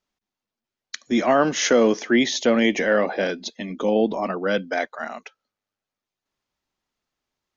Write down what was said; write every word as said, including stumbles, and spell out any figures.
The arms show three Stone Age arrowheads in gold on a red background.